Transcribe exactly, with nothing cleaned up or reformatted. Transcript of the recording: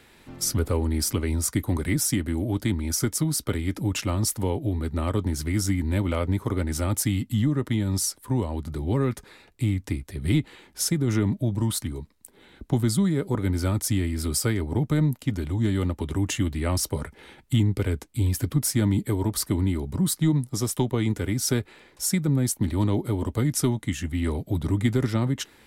Svetovni slovenski kongres je bil v tem mesecu sprejet v članstvo v mednarodni zvezi nevladnih organizacij Europeans Throughout the World, E T T V, s sedežem v Bruslju. Povezuje organizacije iz vse Evrope, ki delujejo na področju diaspor, in pred institucijami Evropske unije v Bruslju zastopa interese sedemnajst milijonov Evropejcev, ki živijo v drugi državi.